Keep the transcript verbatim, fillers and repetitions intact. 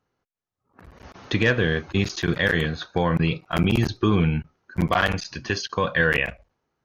Together, these two areas form the Ames-Boone Combined Statistical Area.